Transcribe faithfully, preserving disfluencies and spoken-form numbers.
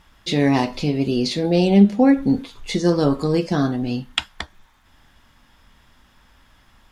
Leisure activities remain important to the local economy.